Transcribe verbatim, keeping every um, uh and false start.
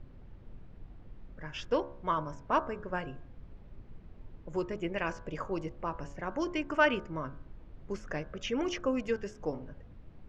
Про что мама с папой говорит. Вот один раз приходит папа с работы и говорит маме: пускай почемучка уйдет из комнаты.